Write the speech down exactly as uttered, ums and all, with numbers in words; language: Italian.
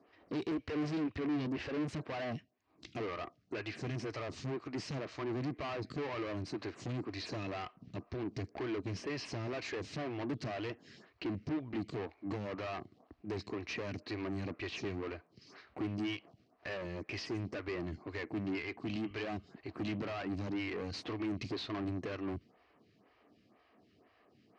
E, e per esempio lì la differenza qual è? Allora, la differenza tra fonico di sala e fonico di palco, allora innanzitutto il fonico di sala appunto è quello che sta in sala, cioè fa in modo tale che il pubblico goda del concerto in maniera piacevole, quindi eh, che senta bene, ok? Quindi equilibra, equilibra i vari eh, strumenti che sono all'interno